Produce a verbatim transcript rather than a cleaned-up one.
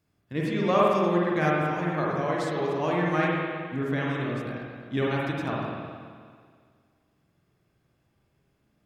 And if you love the Lord your God with all your heart, with all your soul, with all your might, your family knows that. You don't have to tell them.